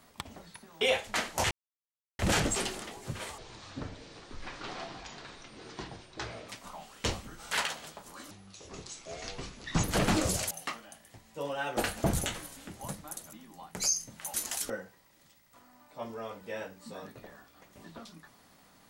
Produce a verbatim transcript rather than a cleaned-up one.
Yeah. Don't ever come around again, son.